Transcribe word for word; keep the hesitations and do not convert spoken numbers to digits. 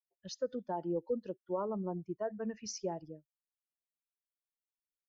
estatutari o contractual amb l'entitat beneficiària.